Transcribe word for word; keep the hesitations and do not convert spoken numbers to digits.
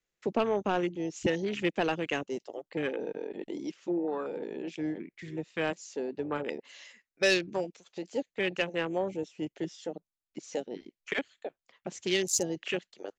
Faut pas m'en parler d'une série, je vais pas la regarder donc heu, il faut, heu, je que je le fasse, heu, de moi-même. Beh, bon, pour te dire que dernièrement, je suis plus sur des séries turques, parce qu'il y a une série turque qui m'a